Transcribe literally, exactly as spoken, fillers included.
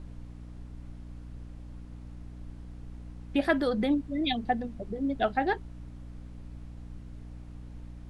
في حد قدامك يعني، او حد مقدم لك او حاجه؟